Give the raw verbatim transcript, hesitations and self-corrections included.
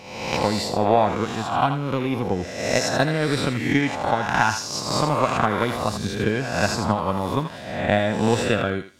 voice or water is unbelievable. I know with some huge podcasts, some of which my wife listens to, this is not one of them, uh, mostly about